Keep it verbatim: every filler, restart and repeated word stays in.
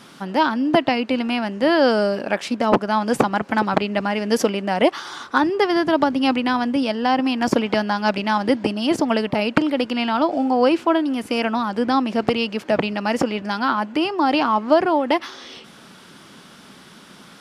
வந்து அந்த டைட்டிலுமே வந்து ரக்ஷிதாவுக்கு தான் வந்து சமர்ப்பணம் அப்படின்ற மாதிரி வந்து சொல்லியிருந்தாரு. அந்த விதத்தில் பார்த்தீங்க அப்படின்னா வந்து எல்லாருமே என்ன சொல்லிட்டு வந்தாங்க அப்படின்னா வந்து தினேஷ் உங்களுக்கு டைட்டில் கிடைக்கலனாலும் உங்கள் ஒய்ஃபோட நீங்கள் சேரணும், அதுதான் மிகப்பெரிய கிஃப்ட் அப்படின்ற மாதிரி சொல்லியிருந்தாங்க. அதே மாதிரி அவரோட